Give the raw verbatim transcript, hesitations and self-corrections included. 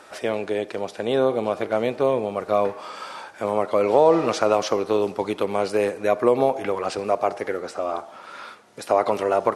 acción que, que hemos tenido, que hemos acercamiento, hemos marcado, hemos marcado el gol, nos ha dado sobre todo un poquito más de, de aplomo y luego la segunda parte creo que estaba, estaba controlada por